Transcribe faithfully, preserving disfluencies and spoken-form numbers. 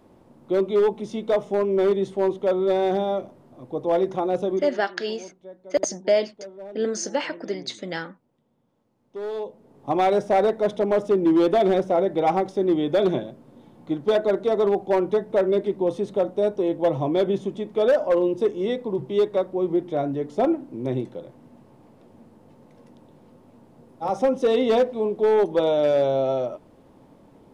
क्योंकि वो किसी का फ़ोन नहीं रिस्पॉन्स कर रहे हैं कोतवाली थाना से भी تفاقيس تسبلت المصباح كود الجفنا तो हमारे सारे कस्टमर से निवेदन है, सारे ग्राहक से निवेदन है, कृपया करके अगर वो कांटेक्ट करने की कोशिश करते हैं तो एक बार हमें भी सूचित करें और उनसे एक रुपये का कोई भी ट्रांजैक्शन नहीं करें। शासन से यही है कि उनको